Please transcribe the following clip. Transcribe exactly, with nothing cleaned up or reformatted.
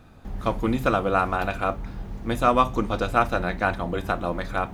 ขอบคุณที่สละเวลามานะครับไม่ทราบว่าคุณพอจะทราบสถานการณ์ของบริษัทเราไหมครับ